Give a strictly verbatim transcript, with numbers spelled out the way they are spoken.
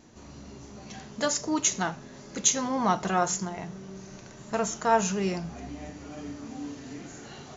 Да скучно. Почему матрасные? Расскажи.